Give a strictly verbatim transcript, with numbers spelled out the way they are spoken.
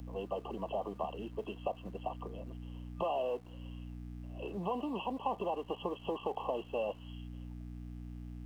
by pretty much everybody, with the exception of the South Koreans. But one thing we haven't talked about is the sort of social crisis